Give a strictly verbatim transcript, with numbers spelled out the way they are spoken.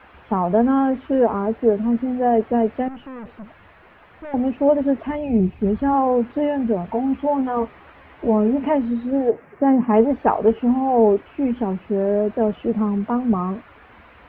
少的呢是儿子，他现在在詹硕上。那我们说的是参与学校志愿者工作呢，我一开始是在孩子小的时候去小学的食堂帮忙，